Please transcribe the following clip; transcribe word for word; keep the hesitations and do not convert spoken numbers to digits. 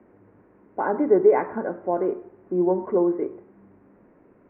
but until the day I can't afford it, we won't close it.